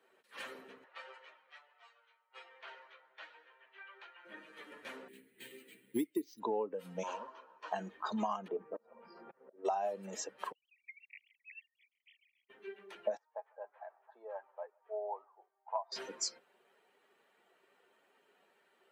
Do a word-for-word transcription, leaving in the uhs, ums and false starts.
With its golden mane and commanding presence, the lion is a true respected and feared by all who cross its